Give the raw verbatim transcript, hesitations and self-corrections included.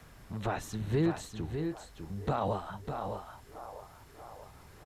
Was willst du, Bauer? Bauer.